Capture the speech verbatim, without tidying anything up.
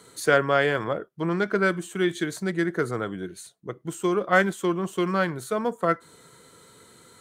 sermayem var. Bunu ne kadar bir süre içerisinde geri kazanabiliriz? Bak bu soru aynı sorduğun sorunun aynısı ama farklı